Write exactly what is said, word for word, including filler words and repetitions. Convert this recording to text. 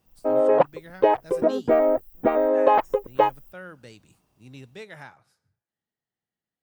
So if you want a bigger house, that's a need. Then you have a third baby. You need a bigger house.